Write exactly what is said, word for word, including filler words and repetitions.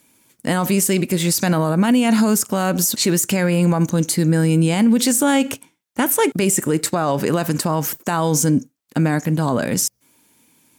And obviously, because she spent a lot of money at host clubs, she was carrying one point two million yen, which is like, that's like basically twelve, eleven, twelve thousand American dollars.